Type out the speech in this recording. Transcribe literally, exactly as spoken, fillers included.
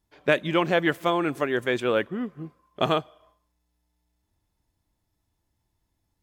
That you don't have your phone in front of your face, you're like, uh-huh.